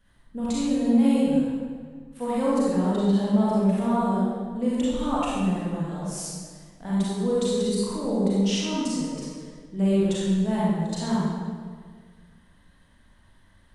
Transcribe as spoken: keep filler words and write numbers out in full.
not even a neighbour, for Hildegard and her mother and father lived apart from everyone else, and the wood that is called Enchanted lay between them and the town.